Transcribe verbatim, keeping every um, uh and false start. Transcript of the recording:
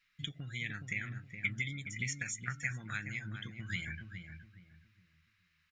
mitochondrial interne, elle délimite l'espace intermembranaire mitochondrial.